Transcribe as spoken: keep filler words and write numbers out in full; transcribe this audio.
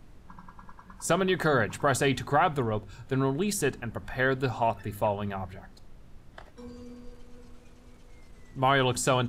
Summon your courage. Press A to grab the rope, then release it and prepare to haunt the falling object. Mario looks so